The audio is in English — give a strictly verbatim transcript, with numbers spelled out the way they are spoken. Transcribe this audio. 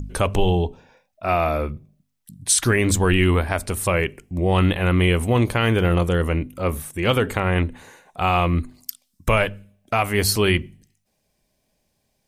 couple uh, screens where you have to fight one enemy of one kind and another of an, of the other kind. Um, but obviously,